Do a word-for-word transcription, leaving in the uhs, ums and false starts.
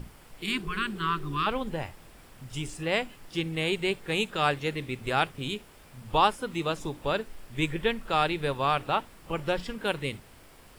एह् बड़ा नागवार होंदा ऐ जिसलै चेन्नई दे केईं कालजें दे विद्यार्थी बस्स दिवस उप्पर विघटनकारी ब्यहार दा प्रदर्शन करदे न।